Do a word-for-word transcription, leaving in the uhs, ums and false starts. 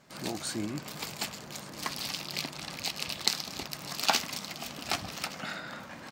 We'll see.